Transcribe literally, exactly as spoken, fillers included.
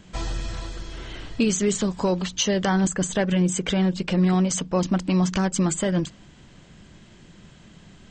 Iz Visokog će danas ka Srebrenici krenuti kamioni sa posmrtnim ostacima sedam